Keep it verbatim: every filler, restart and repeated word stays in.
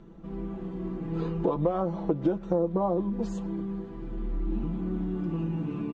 ومع حجتها مع المصر.